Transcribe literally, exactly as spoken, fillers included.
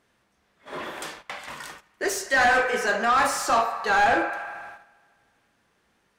This dough is a nice soft dough.